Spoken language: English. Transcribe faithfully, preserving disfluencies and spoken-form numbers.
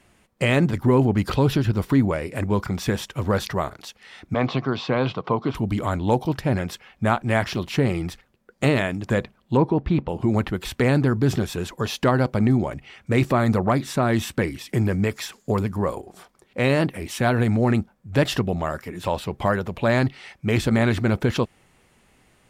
And the Grove will be closer to the freeway and will consist of restaurants. Mensinger says the focus will be on local tenants, not national chains, and that local people who want to expand their businesses or start up a new one may find the right size space in the Mix or the Grove. And a Saturday morning vegetable market is also part of the plan. Mesa management officials